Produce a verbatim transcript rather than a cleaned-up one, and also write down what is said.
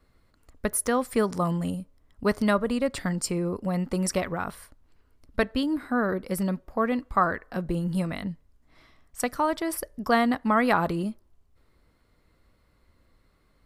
but still feel lonely, with nobody to turn to when things get rough. But being heard is an important part of being human. Psychologist Glenn Mariotti